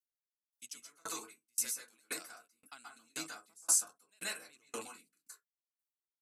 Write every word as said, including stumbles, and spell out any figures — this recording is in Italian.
I giocatori di secoli recati hanno militato in passato nelle Red Bull Olympic.